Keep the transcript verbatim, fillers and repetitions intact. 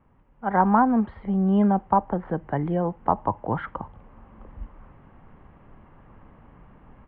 Романом свинина, папа заболел, папа кошка.